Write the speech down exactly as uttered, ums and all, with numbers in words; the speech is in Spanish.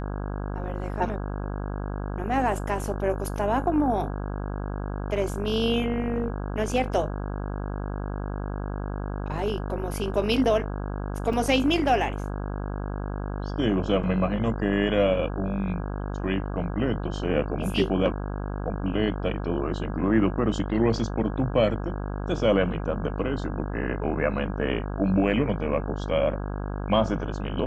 A ver, déjame. No me hagas caso, pero costaba como tres mil. No es cierto. Ay, como cinco mil dólares. Como seis mil dólares. Sí, o sea, me imagino que era un script completo, o sea, como un Sí. tipo de completa y todo eso incluido, pero si tú lo haces por tu parte, te sale a mitad de precio, porque obviamente un vuelo no te va a costar más de tres mil